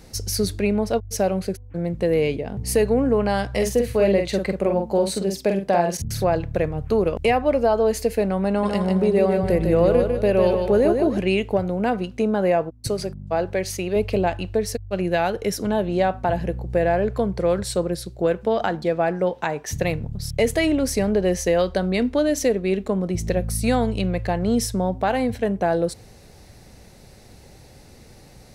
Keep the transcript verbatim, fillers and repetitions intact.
sus primos abusaron sexualmente de ella. Según Luna, este fue el hecho que provocó su despertar sexual prematuro. He abordado este fenómeno no, en un video, video anterior, anterior, pero puede ocurrir cuando una víctima de abuso sexual percibe que la hipersexualidad es una vía para recuperar el control sobre su cuerpo al llevarlo a extremos. Esta ilusión de deseo también puede servir como distracción y mecanismo para enfrentar los